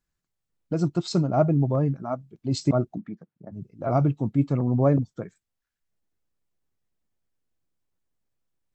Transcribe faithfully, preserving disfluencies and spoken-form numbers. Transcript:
لازم تفصل من العاب الموبايل، العاب بلاي ستيشن على الكمبيوتر، يعني الالعاب الكمبيوتر والموبايل مختلف.